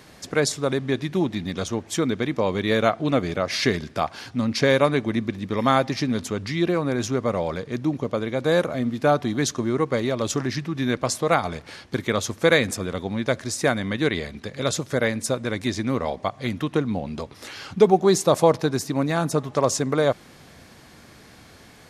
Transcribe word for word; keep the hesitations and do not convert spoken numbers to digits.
espresso dalle Beatitudini, la sua opzione per i poveri era una vera scelta. Non c'erano equilibri diplomatici nel suo agire o nelle sue parole e dunque Padre Kater ha invitato i vescovi europei alla sollecitudine pastorale, perché la sofferenza della comunità cristiana in Medio Oriente è la sofferenza della Chiesa in Europa e in tutto il mondo. Dopo questa forte testimonianza tutta l'Assemblea